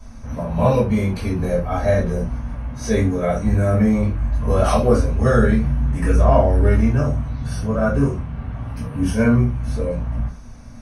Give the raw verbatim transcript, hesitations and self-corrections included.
my mama being kidnapped, I had to say what I, you know what I mean? But I wasn't worried because I already know. This is what I do. You feel me? So.